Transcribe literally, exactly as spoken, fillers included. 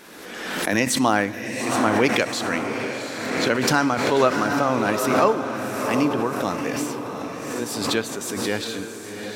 And it's my, it's my wake-up screen. So every time I pull up my phone, I see, oh, I need to work on this. This is just a suggestion.